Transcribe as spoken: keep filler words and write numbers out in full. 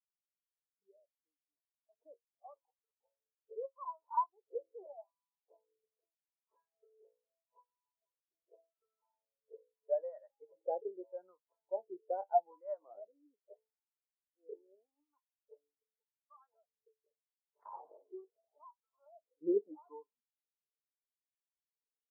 Okay. Oh, people are the teacher. Galera, esse cara tá tentando conquistar a mulher, mano. Me ficou.